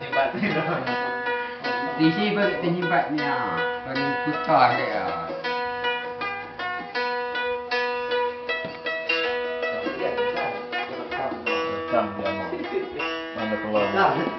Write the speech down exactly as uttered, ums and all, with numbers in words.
Di sini penyebabnya putar dia. Jam dia mau mana keluar.